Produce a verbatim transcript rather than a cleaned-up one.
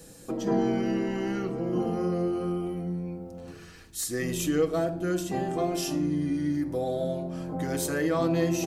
Séchera de chirurgie bon que ça y en est.